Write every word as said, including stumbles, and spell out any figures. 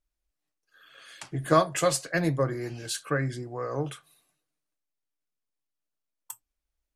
You can't trust anybody in this crazy world.